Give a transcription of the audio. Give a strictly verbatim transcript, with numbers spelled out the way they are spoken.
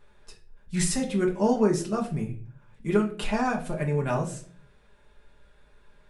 You said you would always love me. You don't care for anyone else.